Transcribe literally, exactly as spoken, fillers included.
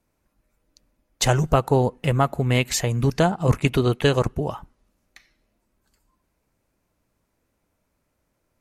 Txalupako emakumeek zainduta aurkitu dute gorpua.